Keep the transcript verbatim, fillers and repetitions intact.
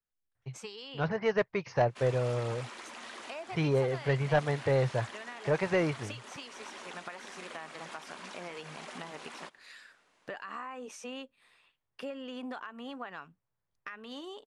No Sí, sé si es de Pixar, pero es de sí, Pixar o eh, de Disney. precisamente esa. De una de las Creo que es dos. de Disney. Sí, sí, sí, sí, sí, me parece sí que también tienes razón. Es de Disney, no es de Pixar. Pero, ay, sí, qué lindo. A mí, bueno, a mí